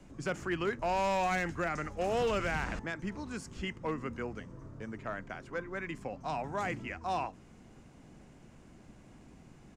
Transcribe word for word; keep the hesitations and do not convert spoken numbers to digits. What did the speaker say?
Is that free loot? Oh, I am grabbing all of that. Man, people just keep overbuilding in the current patch. Where, where did he fall? Oh, right here. Oh,